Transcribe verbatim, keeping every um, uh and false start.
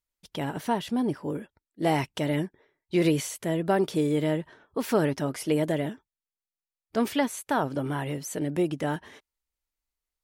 Vilka affärsmänniskor, läkare, jurister, bankirer och företagsledare. De flesta av de här husen är byggda